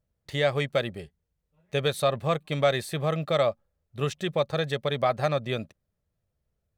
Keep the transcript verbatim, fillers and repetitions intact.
ଠିଆ ହୋଇପାରିବେ, ତେବେ ସର୍ଭର କିମ୍ବା ରିସିଭରଙ୍କର ଦୃଷ୍ଟି ପଥରେ ଯେପରି ବାଧା ନଦିଅନ୍ତି ।